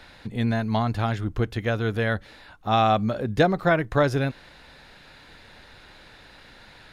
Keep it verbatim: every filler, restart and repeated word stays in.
in that montage we put together there. Um, Democratic president